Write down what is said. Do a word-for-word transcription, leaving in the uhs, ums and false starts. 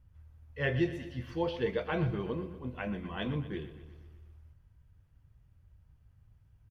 Er wird sich die Vorschläge anhören und eine Meinung bilden.